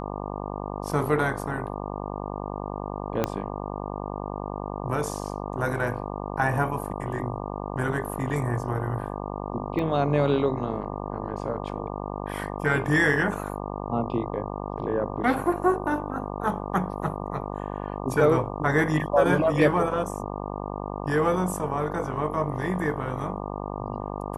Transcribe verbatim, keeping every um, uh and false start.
Sulphur dioxide. कैसे? बस लग रहा है, आई हैव अ फीलिंग, मेरे को एक फीलिंग है इस बारे में। तुक्के मारने वाले लोग ना हमेशा छोड़। क्या ठीक है क्या? हाँ ठीक है, चलिए आप पूछिए। चलो, अगर ये वाला ये वाला ये वाला सवाल का जवाब आप नहीं दे पाए ना